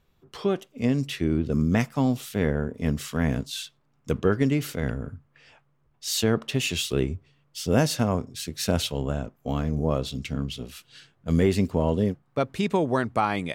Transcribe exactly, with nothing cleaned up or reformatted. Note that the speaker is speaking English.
put into the Macon Fair in France, the Burgundy Fair, surreptitiously. So that's how successful that wine was in terms of amazing quality. But people weren't buying it.